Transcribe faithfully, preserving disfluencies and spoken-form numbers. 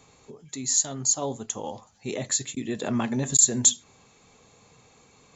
di San Salvatore he executed a magnificent